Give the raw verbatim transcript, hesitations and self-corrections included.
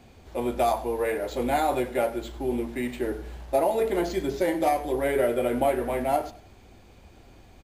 of the Doppler radar. So now they've got this cool new feature. Not only can I see the same Doppler radar that I might or might not